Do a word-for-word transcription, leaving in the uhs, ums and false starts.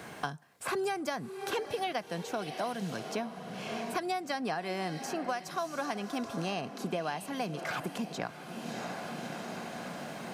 삼 년 전 캠핑을 갔던 추억이 떠오르는 거 있죠? 삼 년 전 여름 친구와 처음으로 하는 캠핑에 기대와 설렘이 가득했죠.